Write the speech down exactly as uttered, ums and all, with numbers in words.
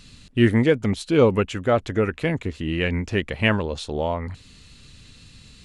You can get them still, but you've got to go to Kankakee and take a hammerless along.